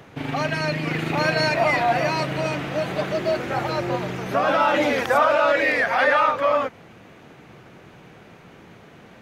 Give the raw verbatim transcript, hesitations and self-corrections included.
سالاری سالاری حیا کن پست خودت رها کن سالاری سالاری حیا کن